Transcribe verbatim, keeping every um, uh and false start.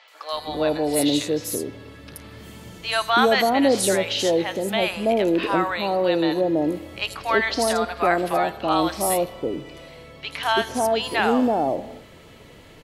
global, global women's issues. issues. The Obama, the Obama administration, administration has made, made empowering, empowering women, women a cornerstone, a cornerstone of our foreign policy, policy because, because we know, we know